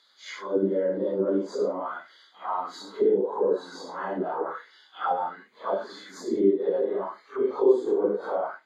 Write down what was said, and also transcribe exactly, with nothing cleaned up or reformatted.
over there, and then running some um, some cable cords and some land network. Um, as you can see, uh, you know, pretty close to what uh,